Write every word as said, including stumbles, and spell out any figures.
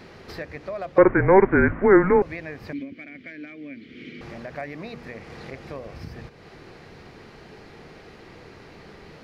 O sea que toda la parte norte del pueblo viene se va para acá el agua en, en la calle Mitre. Esto se